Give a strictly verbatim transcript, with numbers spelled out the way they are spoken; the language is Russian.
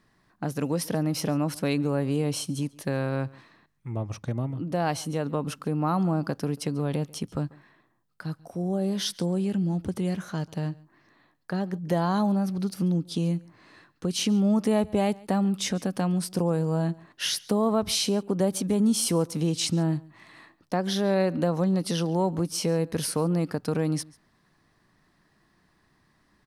А с другой стороны, все равно в твоей голове сидит... Бабушка и мама? Да, сидят бабушка и мама, которые тебе говорят, типа, какое что ярмо патриархата? Когда у нас будут внуки? Почему ты опять там что-то там устроила? Что вообще, куда тебя несет вечно? Также довольно тяжело быть персоной, которая не...